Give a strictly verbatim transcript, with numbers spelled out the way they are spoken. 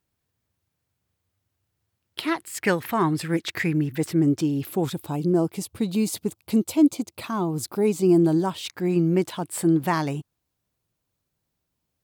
Catskill Farms' rich, creamy vitamin D fortified milk is produced with contented cows grazing in the lush green mid-Hudson Valley.